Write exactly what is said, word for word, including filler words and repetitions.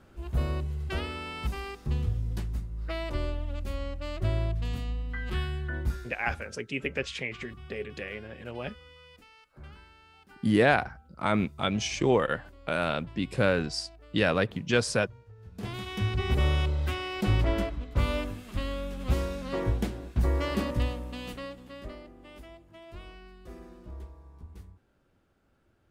To Athens, like, do you think that's changed your day to day in a in a way? Yeah, I'm I'm sure, uh, because yeah, like you just said.